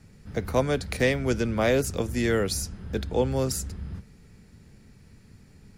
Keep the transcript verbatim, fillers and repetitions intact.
A comet came within miles of the Earth. It almost